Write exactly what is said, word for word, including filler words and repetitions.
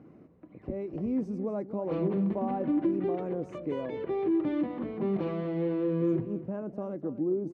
Okay, he uses what I call a root five E minor scale. It's an E pentatonic or blues